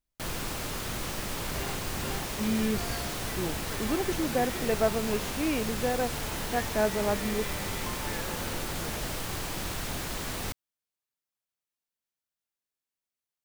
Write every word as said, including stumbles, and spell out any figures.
Isso. Os únicos lugares que levava meus filhos era pra casa lá do meu.